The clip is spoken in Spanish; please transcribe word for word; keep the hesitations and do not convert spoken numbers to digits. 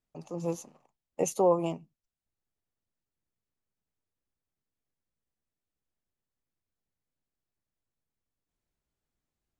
Entonces, estuvo bien.